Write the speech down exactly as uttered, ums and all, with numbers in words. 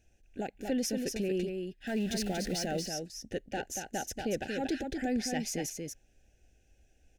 like, like philosophically, how you how describe, you describe yourselves, yourselves that that's, that's, that's clear, but how did the processes